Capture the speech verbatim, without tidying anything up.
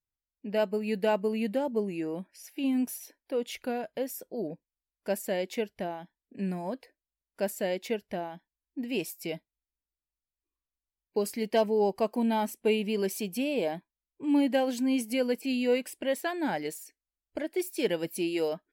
дабл ю дабл ю дабл ю точка сфинкс точка эс у, косая черта, нот, косая черта, двести. После того, как у нас появилась идея, мы должны сделать ее экспресс-анализ, протестировать ее,